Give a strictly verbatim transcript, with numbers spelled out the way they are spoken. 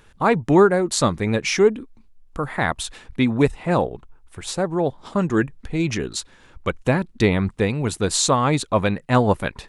I blurt out something that should, perhaps, be withheld for several hundred pages, but that damn thing was the size of an elephant.